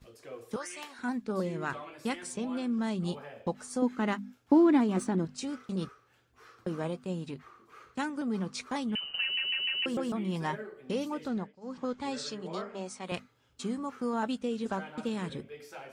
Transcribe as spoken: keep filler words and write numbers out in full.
朝鮮半島へは約せんねんまえに北宋から高麗朝の中期にと言われている。キャングムの近いのヨンイが英語との広報大使に任命され注目を浴びている楽器である。